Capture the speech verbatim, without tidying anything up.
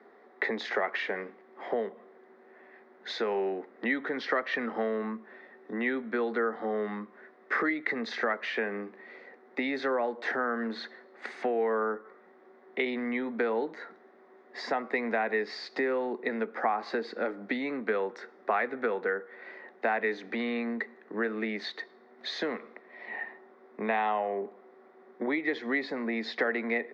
construction home. So new construction home, new builder home, pre-construction, these are all terms for a new build, something that is still in the process of being built by the builder, that is being released soon. Now, we just recently starting it